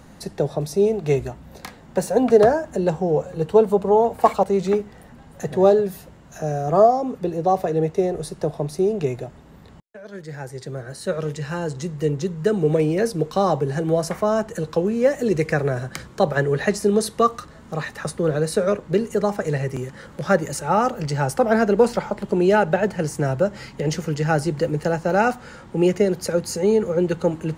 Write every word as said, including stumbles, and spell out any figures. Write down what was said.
ستة وخمسين جيجا. بس عندنا اللي هو ال اثناشر برو فقط يجي اثناشر رام بالإضافة إلى مئتين وستة وخمسين جيجا. سعر الجهاز يا جماعة، سعر الجهاز جدا جدا مميز مقابل هالمواصفات القوية اللي ذكرناها. طبعا والحجز المسبق راح تحصلون على سعر بالإضافة إلى هدية، وهذه أسعار الجهاز. طبعا هذا البوست راح أحط لكم إياه بعد هالسنابة، يعني شوفوا الجهاز يبدأ من ثلاثة آلاف ومئتين وتسعة وتسعين وعندكم